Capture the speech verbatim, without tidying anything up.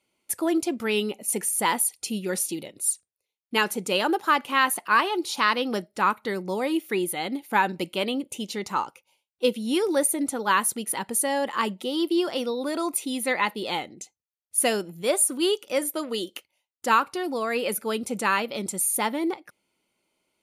It's going to bring success to your students. Now, today on the podcast, I am chatting with Doctor Lori Friesen from Beginning Teacher Talk. If you listened to last week's episode, I gave you a little teaser at the end. So this week is the week. Doctor Lori is going to dive into seven